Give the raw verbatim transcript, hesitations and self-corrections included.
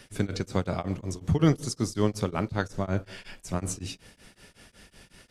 findet jetzt heute Abend unsere Podiumsdiskussion zur Landtagswahl zwanzig